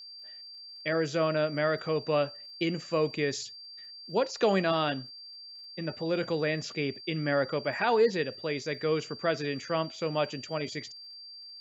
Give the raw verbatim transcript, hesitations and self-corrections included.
Arizona, Maricopa in focus. What's going on in the political landscape in Maricopa? How is it a place that goes for President Trump so much in twenty sixteen?